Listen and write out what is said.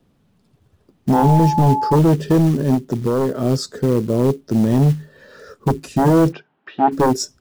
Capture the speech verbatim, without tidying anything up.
The Englishman pulled at him, and the boy asked her about the man who cured people's